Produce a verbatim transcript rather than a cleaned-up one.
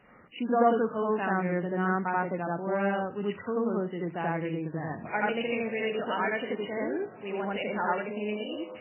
She's also co-founder of the nonprofit Gapora, which co-hosted Saturday's event. Our mission is really to honor traditions. We want to empower the community.